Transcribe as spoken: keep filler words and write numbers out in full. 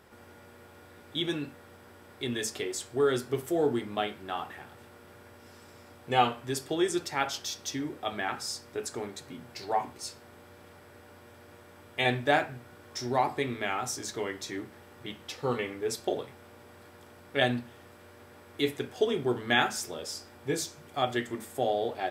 Even in this case, whereas before we might not have. Now, this pulley is attached to a mass that's going to be dropped. And that dropping mass is going to be turning this pulley. And if the pulley were massless, this object would fall at